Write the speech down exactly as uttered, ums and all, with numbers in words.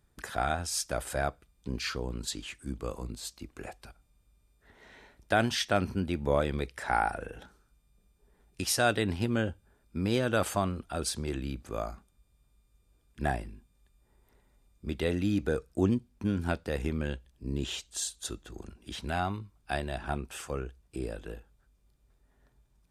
Gras, da färbten schon sich über uns die Blätter. Dann standen die Bäume kahl. Ich sah den Himmel, mehr davon, als mir lieb war. Nein, mit der Liebe unten hat der Himmel nichts zu tun. Ich nahm eine Handvoll Erde.